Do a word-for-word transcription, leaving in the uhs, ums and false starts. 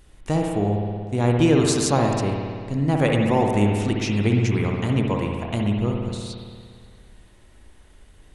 Therefore, the ideal of society can never involve the infliction of injury on anybody for any purpose.